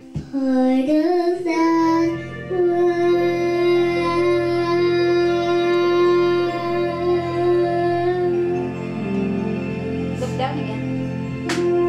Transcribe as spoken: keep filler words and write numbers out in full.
Heart of that world. Look down again.